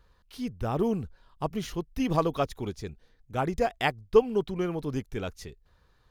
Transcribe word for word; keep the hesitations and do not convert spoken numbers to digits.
কি দারুণ! আপনি সত্যিই ভালো কাজ করেছেন। গাড়িটা একদম নতুনের মতো দেখতে লাগছে!